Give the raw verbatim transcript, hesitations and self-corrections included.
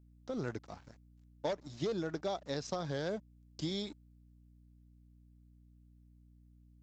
तो लड़का है, और ये लड़का ऐसा है कि